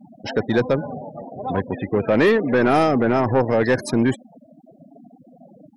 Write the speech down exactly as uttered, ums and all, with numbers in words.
eskaziletan, bai, kotiko eta ni, bena, bena hor gertzen duz.